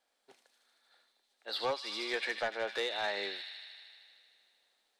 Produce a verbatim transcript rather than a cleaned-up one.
As well as the Yu-Gi-Oh! Trade Finder update, I've